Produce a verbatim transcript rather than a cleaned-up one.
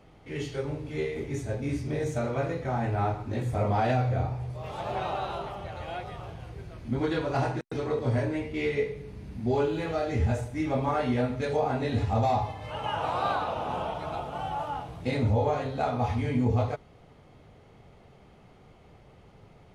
पेश करूं कि इस हदीस में सरवर कायनात ने फरमाया क्या है। मुझे वजाहत की जरूरत तो है नहीं कि बोलने वाली हस्ती वमा यंतिकु अनिल हवा इन हुवा इल्ला वह्युन यूहा।